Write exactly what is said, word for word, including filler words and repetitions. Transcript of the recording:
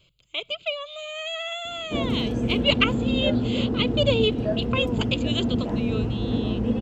I think fake [one] lah have you ask him I feel that he he finds excuses to talk to you only